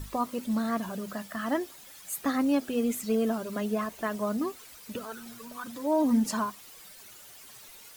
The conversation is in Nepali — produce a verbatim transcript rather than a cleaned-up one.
पकेटमारहरूका कारण स्थानीय पेरिस रेलहरूमा यात्रा गर्नु डरमर्दो हुन्छ।